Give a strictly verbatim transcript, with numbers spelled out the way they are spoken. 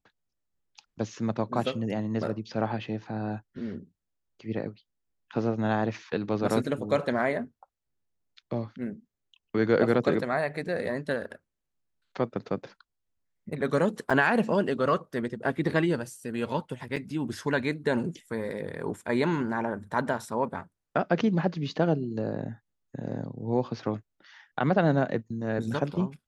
بس ما توقعتش ان بالظبط. يعني النسبة دي ما- بصراحة شايفها مم. كبيرة قوي، خاصة ان انا عارف بس البازارات انت لو و... فكرت معايا، اه مم. لو وايجارات. فكرت معايا كده يعني انت، اتفضل اتفضل. الايجارات انا عارف اه الايجارات بتبقى اكيد غاليه، بس بيغطوا الحاجات دي وبسهوله جدا، وفي وفي ايام على بتعدي على الصوابع. اه اكيد محدش بيشتغل آه، وهو خسران. عامة انا ابن ابن بالظبط خالتي اه.